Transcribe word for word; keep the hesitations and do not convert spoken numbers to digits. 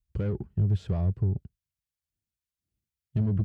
Brev, jeg vil svare på. Jeg må